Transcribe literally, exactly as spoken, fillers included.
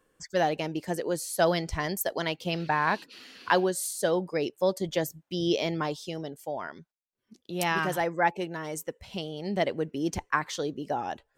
for that again because it was so intense that when I came back, I was so grateful to just be in my human form. Yeah. Because I recognized the pain that it would be to actually be God.